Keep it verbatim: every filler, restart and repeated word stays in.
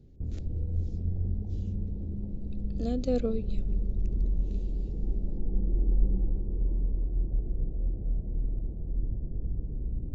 на дороге.